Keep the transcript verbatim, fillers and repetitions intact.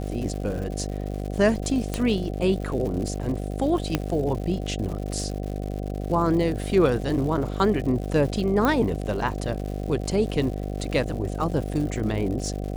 these birds, thirty-three acorns and forty-four beech nuts, while no fewer than one hundred thirty-nine of the latter were taken, together with other food remains,